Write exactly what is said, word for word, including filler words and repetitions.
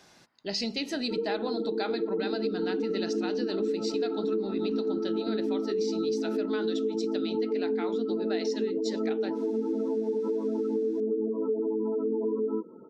La sentenza di Viterbo non toccava il problema dei mandanti della strage dell'offensiva contro il movimento contadino e le forze di sinistra, affermando esplicitamente che la causa doveva essere ricercata